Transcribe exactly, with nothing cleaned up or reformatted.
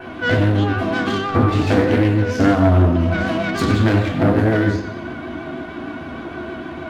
And there is um, so there's many others.